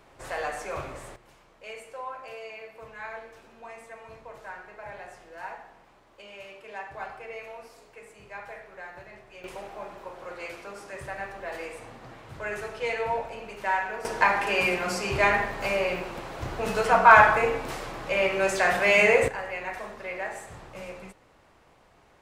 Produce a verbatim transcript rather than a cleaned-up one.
instalaciones. Esto eh, fue una muestra muy importante para la ciudad, eh, que la cual queremos que siga perdurando en el tiempo con, con proyectos de esta naturaleza. Por eso quiero invitarlos a que nos sigan eh, puntos aparte en nuestras redes, Adriana Contreras.